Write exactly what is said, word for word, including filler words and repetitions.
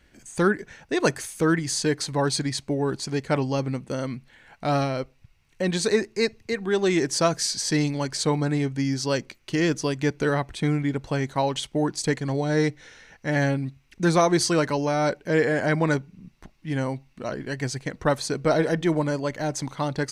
thirty. They have like thirty-six varsity sports. So they cut eleven of them. Uh, and just it, it it really it sucks seeing like so many of these like kids like get their opportunity to play college sports taken away. And there's obviously like a lot. I, I want to, you know, I, I guess I can't preface it, but I, I do want to like add some context.